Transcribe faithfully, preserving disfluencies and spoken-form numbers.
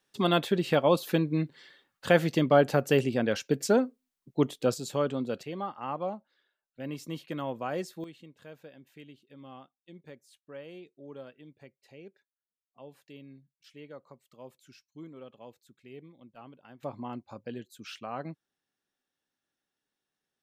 muss man natürlich herausfinden, treffe ich den Ball tatsächlich an der Spitze? Gut, das ist heute unser Thema, aber wenn ich es nicht genau weiß, wo ich ihn treffe, empfehle ich immer Impact Spray oder Impact Tape auf den Schlägerkopf drauf zu sprühen oder drauf zu kleben und damit einfach mal ein paar Bälle zu schlagen.